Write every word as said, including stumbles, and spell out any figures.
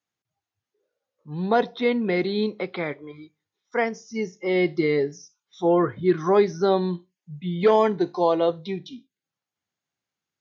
Merchant Marine Academy, Francis A. Days for heroism beyond the call of duty.